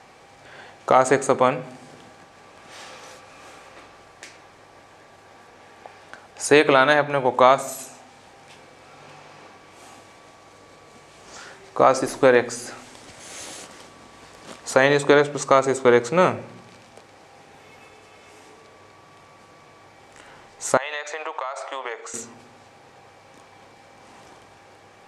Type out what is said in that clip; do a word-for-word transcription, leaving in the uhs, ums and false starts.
cos x अपन सेक लाना है अपने को cos cos square x, sine square x plus cos square x ना, sine x into cos cube x,